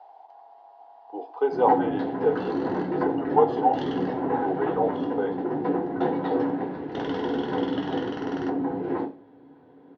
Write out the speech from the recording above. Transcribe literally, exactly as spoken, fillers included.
Pour préserver les vitamines de cette boisson, vous pouvez l'entourer.